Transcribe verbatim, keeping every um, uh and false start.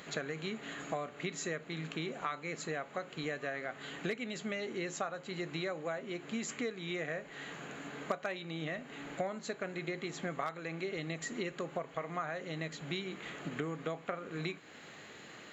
चलेगी और फिर से अपील की आगे से आपका किया जाएगा। लेकिन इसमें ये सारा चीज़ें दिया हुआ है, ये किसके लिए है पता ही नहीं है, कौन से कैंडिडेट इसमें भाग लेंगे। एनेक्स ए तो परफॉर्मा है, एनेक्स बी डॉक्टर लिख